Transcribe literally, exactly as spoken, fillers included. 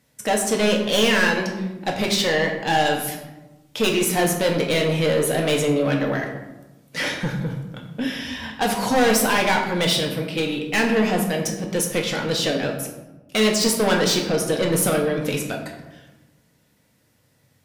discussed today, and a picture of Katie's husband in his amazing new underwear. Of course, I got permission from Katie and her husband to put this picture on the show notes, and it's just the one that she posted in the Sewing Room Facebook.